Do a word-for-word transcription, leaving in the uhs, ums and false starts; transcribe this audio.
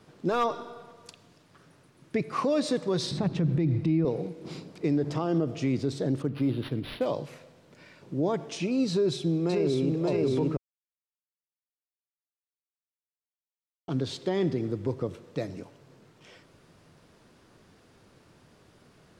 Now, because it was such a big deal in the time of Jesus and for Jesus himself, what Jesus made, made of the book of understanding the book of Daniel.